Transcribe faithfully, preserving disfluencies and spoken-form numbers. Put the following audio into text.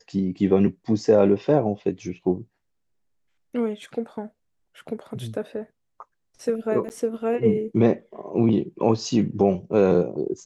qui, qui va nous pousser à le faire, en fait, je trouve. Oui, je comprends. Je comprends tout à fait. C'est vrai, c'est vrai. Mm. Et Mais oui, aussi, bon, euh,